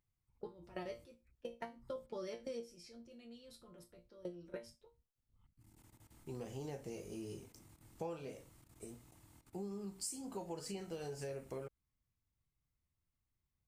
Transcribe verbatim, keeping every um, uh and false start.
como para ver qué, qué tanto poder de decisión tienen ellos con respecto del resto. Imagínate, eh, ponle eh, un cinco por ciento deben ser pueblos